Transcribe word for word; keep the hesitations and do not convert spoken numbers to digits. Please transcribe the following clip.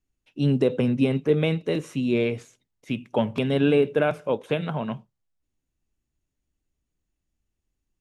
independientemente si es, si contiene letras obscenas o no.